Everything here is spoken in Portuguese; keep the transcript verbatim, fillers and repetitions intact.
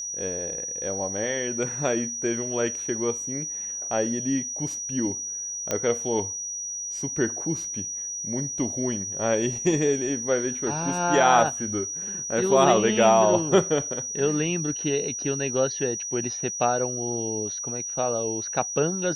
é, é uma merda. Aí teve um moleque que chegou assim, aí ele cuspiu. Aí o cara falou, super cuspe? Muito ruim. Aí ele vai ver, tipo, ah, cuspe ácido. Aí ele falou, ah, legal. Eu lembro que, que o negócio é, tipo, eles separam os, como é que fala? Os capangas